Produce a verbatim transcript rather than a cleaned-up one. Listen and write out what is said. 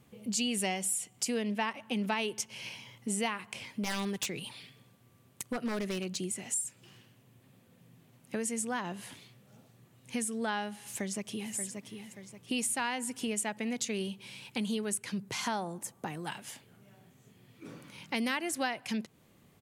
Jesus to invi- invite Zach down the tree? What motivated Jesus? It was his love. His love for Zacchaeus. For Zacchaeus. For Zacchaeus. He saw Zacchaeus up in the tree, and he was compelled by love. And that is what comp-